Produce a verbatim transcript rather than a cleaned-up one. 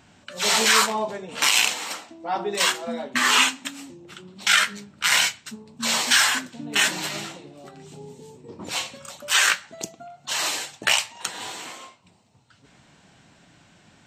Nagpapili mo ako ganyan. Pabili, malagag.